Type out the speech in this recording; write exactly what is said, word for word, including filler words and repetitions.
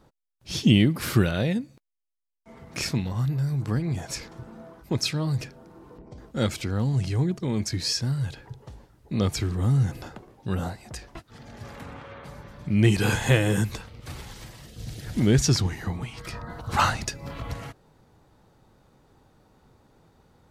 You crying? Come on now, bring it. What's wrong? After all, you're the one who's sad. Not to run, right? Need a hand? This is where you're weak, right?